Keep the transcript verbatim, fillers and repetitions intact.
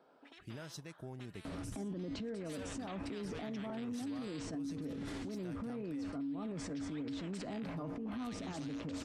フィナンシェで購入できます。And the material itself is environmentally sensitive, winning praise from lung associations and healthy house advocates.